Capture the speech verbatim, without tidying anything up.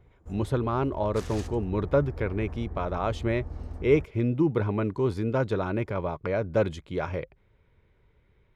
مسلمان عورتوں کو مرتد کرنے کی پاداش میں ایک ہندو برہمن کو زندہ جلانے کا واقعہ درج کیا ہے۔